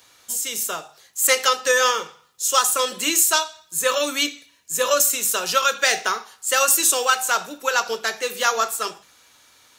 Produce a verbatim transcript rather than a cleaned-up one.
six cinquante et un soixante-dix zéro huit zéro six. Je répète, hein, c'est aussi son WhatsApp. Vous pouvez la contacter via WhatsApp.